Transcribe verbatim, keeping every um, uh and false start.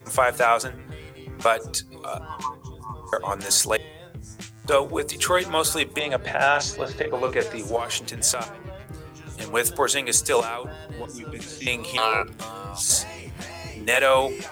five thousand, but uh, on this slate. So with Detroit mostly being a pass, let's take a look at the Washington side. And with Porzingis still out, what we've been seeing here, Neto